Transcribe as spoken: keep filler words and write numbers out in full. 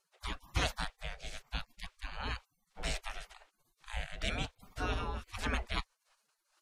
データっていう技術って言ってもデジタルで、えー、リミットを初めて